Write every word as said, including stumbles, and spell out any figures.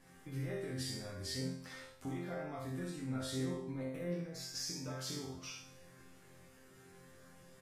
ιδιαίτερη συνάντηση που είχαν μαθητές γυμνασίου με Έλληνες συνταξιούχους.